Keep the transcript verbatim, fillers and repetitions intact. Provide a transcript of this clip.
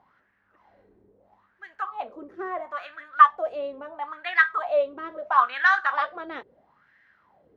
มึงต้องเห็นคุณค่าในตัวเองมึงรักตัวเองบ้างนะมึงได้รักตัวเองบ้างหรือเปล่าเนี่ยเลิกจากรักมันอะ